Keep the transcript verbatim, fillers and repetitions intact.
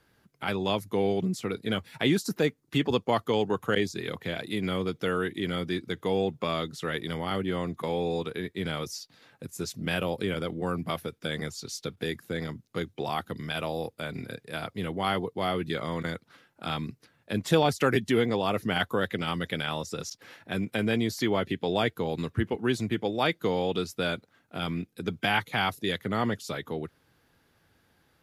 I love gold and sort of, you know, I used to think people that bought gold were crazy. Okay. You know, that they're, you know, the, the gold bugs, right? You know, why would you own gold? You know, it's, it's this metal, you know, that Warren Buffett thing. It's just a big thing, a big block of metal. And, uh, you know, why, why would you own it? Um, until I started doing a lot of macroeconomic analysis. And, and then you see why people like gold. And the people, reason people like gold is that um, the back half of the economic cycle, which